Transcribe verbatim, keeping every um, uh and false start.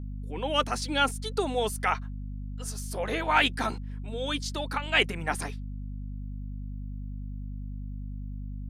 この私が好きと申すか。そ, それはいかん。もう一度考えてみなさい。